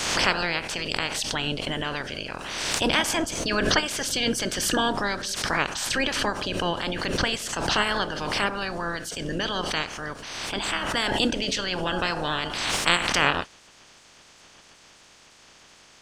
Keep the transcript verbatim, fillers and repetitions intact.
vocabulary activity I explained in another video. In essence, you would place the students into small groups, perhaps three to four people, and you could place a pile of the vocabulary words in the middle of that group and have them individually, one by one, act out